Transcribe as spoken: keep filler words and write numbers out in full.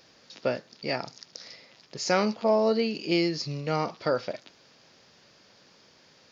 But yeah, the sound quality is not perfect.